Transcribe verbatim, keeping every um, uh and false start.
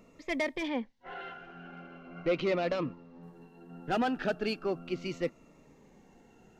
उससे डरते हैं। देखिए मैडम, रमन खत्री को किसी से